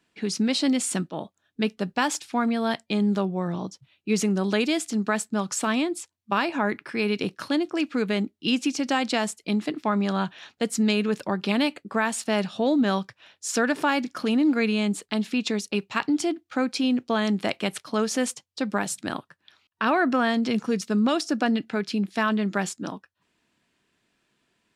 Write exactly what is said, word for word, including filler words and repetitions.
whose mission is simple: make the best formula in the world. Using the latest in breast milk science, ByHeart created a clinically proven, easy-to-digest infant formula that's made with organic, grass-fed whole milk, certified clean ingredients, and features a patented protein blend that gets closest to breast milk. Our blend includes the most abundant protein found in breast milk,